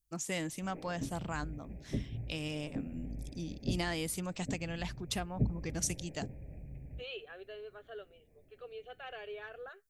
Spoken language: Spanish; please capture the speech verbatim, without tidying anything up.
no sé, encima puede ser random. Eh, y, y nada, y decimos que hasta que no la escuchamos como que no se quita. Sí, a mí también me pasa lo mismo, que comienzo a tararearla